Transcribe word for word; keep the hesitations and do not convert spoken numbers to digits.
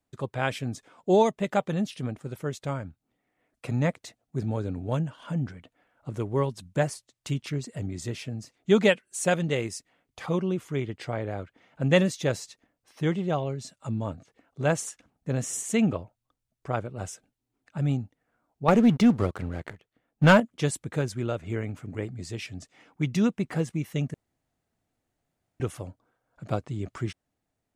passions, or pick up an instrument for the first time. Connect with more than one hundred of the world's best teachers and musicians. You'll get seven days totally free to try it out, and then it's just thirty dollars a month, less than a single private lesson. I mean, why do we do Broken Record? Not just because we love hearing from great musicians. We do it because we think that beautiful about the appreciation